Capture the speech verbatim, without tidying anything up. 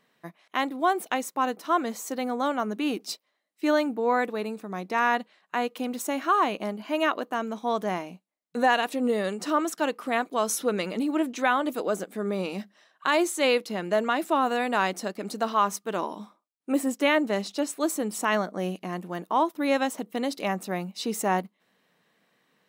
And once I spotted Thomas sitting alone on the beach. Feeling bored waiting for my dad, I came to say hi and hang out with them the whole day. That afternoon, Thomas got a cramp while swimming, and he would have drowned if it wasn't for me. I saved him, then my father and I took him to the hospital. Missus Danvish just listened silently, and when all three of us had finished answering, she said,